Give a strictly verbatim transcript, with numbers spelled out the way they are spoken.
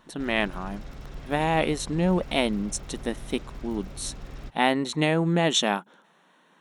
to Mannheim. There is no end to the thick woods, and no measure